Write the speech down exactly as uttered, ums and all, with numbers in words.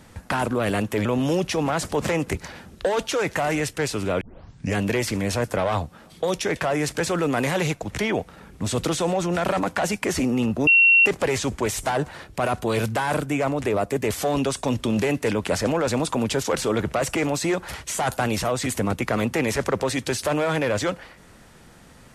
sacarlo adelante, lo mucho más potente. ocho de cada diez pesos, Gabriel, de Andrés y mesa de trabajo, ocho de cada diez pesos los maneja el Ejecutivo. Nosotros somos una rama casi que sin ningún presupuestal para poder dar, digamos, debates de fondos contundentes. Lo que hacemos lo hacemos con mucho esfuerzo. Lo que pasa es que hemos sido satanizados sistemáticamente. En ese propósito, esta nueva generación